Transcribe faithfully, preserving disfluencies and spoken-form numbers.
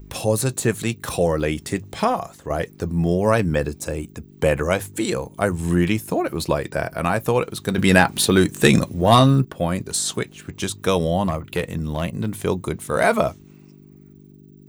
positively correlated path, right? The more I meditate, the better I feel. I really thought it was like that. And I thought it was going to be an absolute thing. At one point, the switch would just go on. I would get enlightened and feel good forever.